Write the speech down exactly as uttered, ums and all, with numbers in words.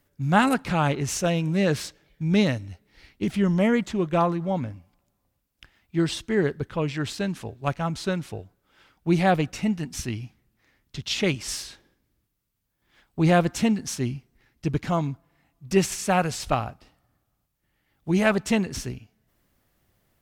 Malachi is saying this, men, if you're married to a godly woman, your spirit, because you're sinful, like I'm sinful, we have a tendency to chase. We have a tendency to become dissatisfied. We have a tendency